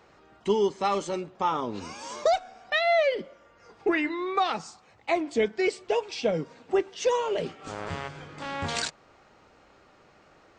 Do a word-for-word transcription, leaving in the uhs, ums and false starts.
Two thousand pounds. We must enter this dog show with Charlie.